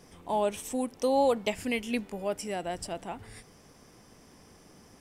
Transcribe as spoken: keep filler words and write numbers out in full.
और फूड तो डेफ़िनेटली बहुत ही ज़्यादा अच्छा था।